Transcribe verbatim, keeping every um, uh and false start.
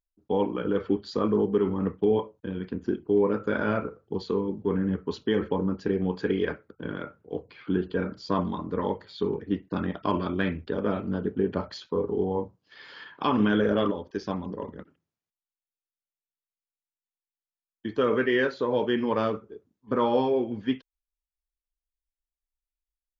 fotboll eller futsal då, beroende på eh, vilken tid på året det är. Och så går ni ner på spelformen tre mot tre eh, och flikar sammandrag, så hittar ni alla länkar där när det blir dags för att anmäla era lag till sammandragen. Utöver det så har vi några bra och viktiga